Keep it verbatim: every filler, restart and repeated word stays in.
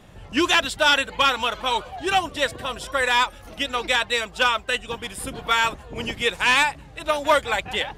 You got to start at the bottom of the pole. You don't just come straight out, get no goddamn job and think you're going to be the supervisor when you get hired. It don't work like that.